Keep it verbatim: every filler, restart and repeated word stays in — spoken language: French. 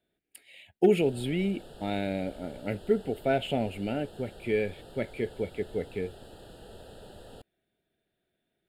Aujourd'hui, heu, un un peu pour faire changement, quoique quoique quoique quoique